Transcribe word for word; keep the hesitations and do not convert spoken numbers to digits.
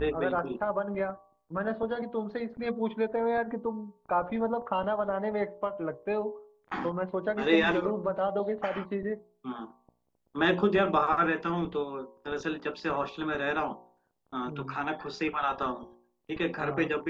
अगर अच्छा बन गया, मैंने सोचा कि तुमसे इसलिए पूछ लेते हो यार कि तुम काफी मतलब खाना बनाने में एक्सपर्ट लगते हो, तो मैं सोचा कि तुम जरूर बता दोगे सारी चीजें। हाँ, मैं खुद यार बाहर रहता हूँ, तो दरअसल जब से हॉस्टल में रह रहा हूँ तो खाना खुद से ही बनाता हूँ। ठीक है, घर पे जब भी